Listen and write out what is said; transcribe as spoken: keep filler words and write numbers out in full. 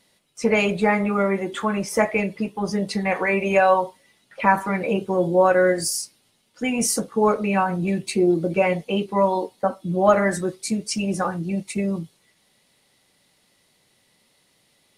Today, January the twenty-second, People's Internet Radio, Catherine April Waters. Please support me on YouTube. Again, April Waters with two T's on YouTube.